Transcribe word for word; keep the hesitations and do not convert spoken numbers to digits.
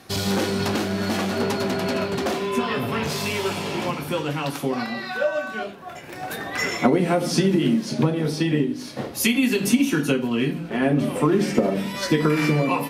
Fill the house for them. And we have C Ds, plenty of C Ds. C Ds and t-shirts, I believe. And free stuff, stickers and whatnot.